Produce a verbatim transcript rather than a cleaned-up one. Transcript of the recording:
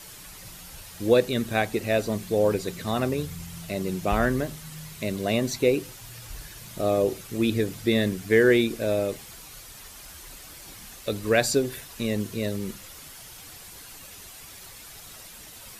what impact it has on Florida's economy and environment and landscape. Uh, we have been very uh, aggressive in in